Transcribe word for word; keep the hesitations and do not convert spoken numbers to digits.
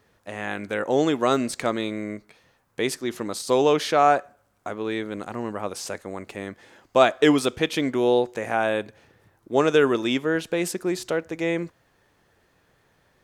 and their only runs coming basically from a solo shot, I believe, and I don't remember how the second one came, but it was a pitching duel. They had one of their relievers basically start the game.